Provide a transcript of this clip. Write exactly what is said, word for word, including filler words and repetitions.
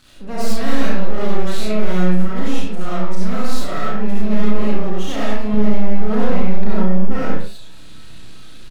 This man will receive our information from his master, and he will be able to check and